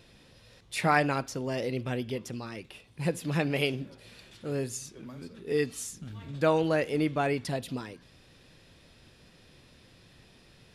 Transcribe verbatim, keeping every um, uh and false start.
try not to let anybody get to Mike. That's my main. It's, it's don't let anybody touch Mike.